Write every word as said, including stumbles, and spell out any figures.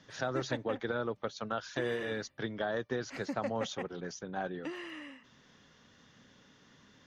Fijados en cualquiera de los personajes pringaetes que estamos sobre el escenario.